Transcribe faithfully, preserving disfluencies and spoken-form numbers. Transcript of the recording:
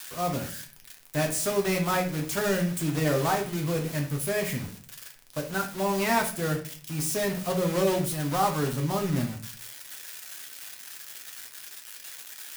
other, that so they might return to their livelihood and profession. But not long after, he sent other rogues and robbers among them,